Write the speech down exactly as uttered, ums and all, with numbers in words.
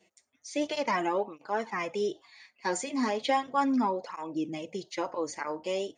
司機大佬唔該快啲，頭先喺將軍澳唐賢里跌咗部手機